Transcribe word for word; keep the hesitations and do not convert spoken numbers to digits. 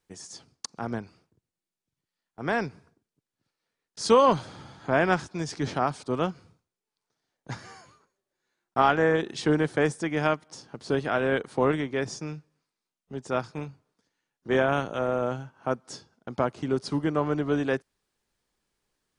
ist. Amen. Amen. So, Weihnachten ist geschafft, oder? Alle schöne Feste gehabt. Habt ihr euch alle voll gegessen mit Sachen? Wer äh, hat ein paar Kilo zugenommen über die letzten